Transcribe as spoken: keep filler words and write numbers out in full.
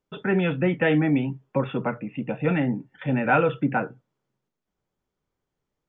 Los premios Daytime Emmy por su participación en General Hospital.